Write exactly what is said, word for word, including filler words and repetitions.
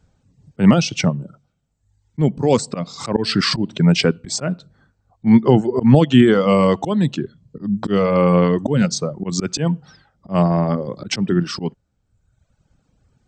Понимаешь, о чем я? Ну, просто хорошие шутки начать писать. Многие э, комики г- гонятся вот за тем, э, о чем ты говоришь, вот